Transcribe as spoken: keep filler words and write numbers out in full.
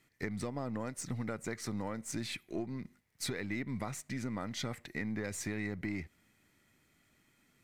im Sommer neunzehnhundertsechsundneunzig, um zu erleben, was diese Mannschaft in der Serie B